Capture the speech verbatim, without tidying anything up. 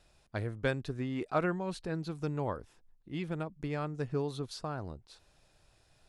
I have been to the uttermost ends of the north, even up beyond the hills of silence.